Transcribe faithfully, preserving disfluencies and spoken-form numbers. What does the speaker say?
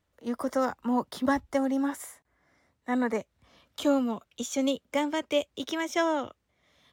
いうことはもう決まっております。なので今日も一緒に頑張っていきましょう。